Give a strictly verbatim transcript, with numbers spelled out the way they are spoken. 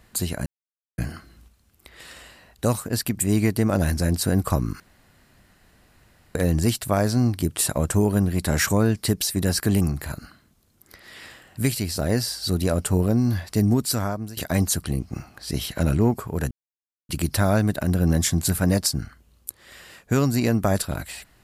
sich einstellen. Doch es gibt Wege, dem Alleinsein zu entkommen. In aktuellen Sichtweisen gibt Autorin Rita Schroll Tipps, wie das gelingen kann. Wichtig sei es, so die Autorin, den Mut zu haben, sich einzuklinken, sich analog oder digital mit anderen Menschen zu vernetzen. Hören Sie ihren Beitrag